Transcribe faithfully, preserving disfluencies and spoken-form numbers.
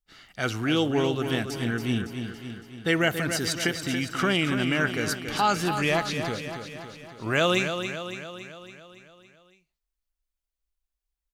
as real-world events intervene. They reference his trip to Ukraine and America's positive reaction to it. Really?